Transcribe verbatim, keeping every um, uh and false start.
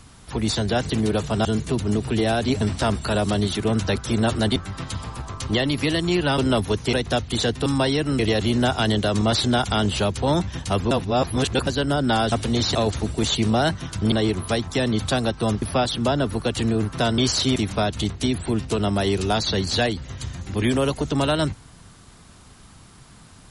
Polisi anjaty miola fanazon'ny tobo nokleary mitamboka raha man'izy ireo mitakina nandritra. Ny any ivelany rano voatera tapitrisa taona mahery ny riarina any an-dranomasina any Japon avokazana na Japonesa ao Fukushima ny mahery vaika ny tranga tao amin'ny fahasimbana vokatry ny orotany sy rivaritra ity folo taona mahery lasa izay. Borionao rakoto malala